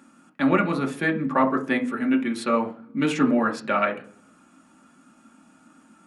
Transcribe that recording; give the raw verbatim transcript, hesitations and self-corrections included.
And when it was a fit and proper thing for him to do so, Mister Morris died.